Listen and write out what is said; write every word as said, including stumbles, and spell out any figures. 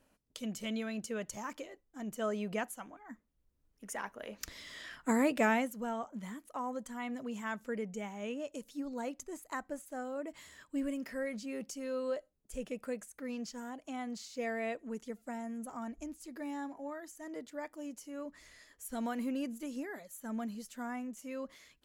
continuing to attack it until you get somewhere. Exactly. All right, guys. Well, that's all the time that we have for today. If you liked this episode, we would encourage you to take a quick screenshot and share it with your friends on Instagram, or send it directly to someone who needs to hear it, someone who's trying to